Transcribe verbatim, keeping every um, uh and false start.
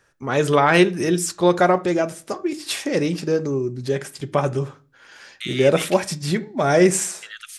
Mas lá ele- eles colocaram uma pegada totalmente diferente, né, do, do Jack Stripador. Ele era Ele, forte demais.